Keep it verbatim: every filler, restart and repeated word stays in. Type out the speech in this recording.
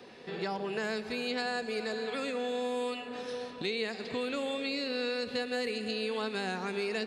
يرنا فيها من العيون ليأكلوا من ثمره وما عملت